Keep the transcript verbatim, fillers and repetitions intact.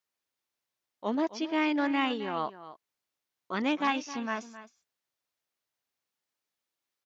お間違いのないようお願いします。